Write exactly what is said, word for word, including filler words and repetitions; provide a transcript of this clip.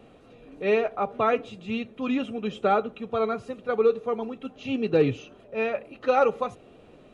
é a parte de turismo do Estado, que o Paraná sempre trabalhou de forma muito tímida isso. É, e, claro, faz